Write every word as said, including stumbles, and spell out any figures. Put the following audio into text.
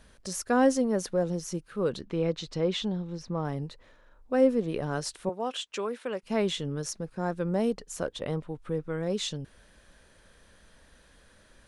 Disguising as well as he could the agitation of his mind, Waverley asked for what joyful occasion Miss Mac Ivor made such ample preparation.